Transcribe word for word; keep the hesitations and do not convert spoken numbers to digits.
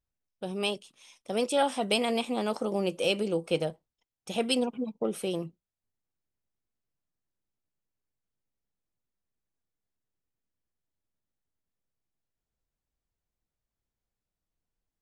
فهماكي. طب انتي لو حبينا ان احنا نخرج ونتقابل وكده، تحبي نروح ناكل فين؟